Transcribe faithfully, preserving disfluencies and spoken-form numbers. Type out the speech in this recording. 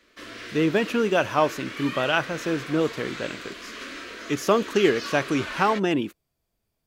They eventually got housing through Barajas' military benefits. It's unclear exactly how many